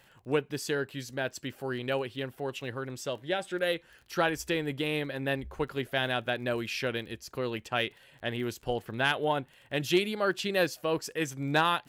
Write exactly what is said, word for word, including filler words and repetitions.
with the Syracuse Mets before you know it. He unfortunately hurt himself yesterday, tried to stay in the game, and then quickly found out that no, he shouldn't. It's clearly tight, and he was pulled from that one. And J D Martinez, folks, is not